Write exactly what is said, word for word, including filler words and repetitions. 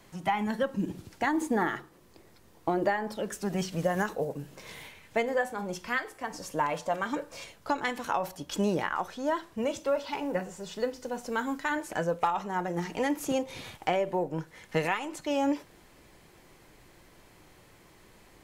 deine Rippen ganz nah. Und dann drückst du dich wieder nach oben. Wenn du das noch nicht kannst, kannst du es leichter machen. Komm einfach auf die Knie. Auch hier nicht durchhängen, das ist das Schlimmste, was du machen kannst. Also Bauchnabel nach innen ziehen, Ellbogen reindrehen.